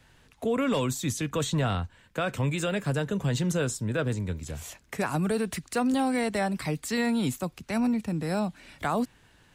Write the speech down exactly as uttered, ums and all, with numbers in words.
골을 넣을 수 있을 것이냐가 경기 전에 가장 큰 관심사였습니다. 배진경 기자. 그 아무래도 득점력에 대한 갈증이 있었기 때문일 텐데요. 라우